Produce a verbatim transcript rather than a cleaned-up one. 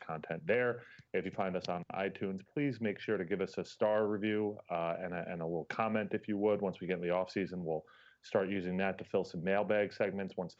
content there. If you find us on iTunes, please make sure to give us a star review uh, and, a, and a little comment if you would. Once we get in the off season, we'll start using that to fill some mailbag segments once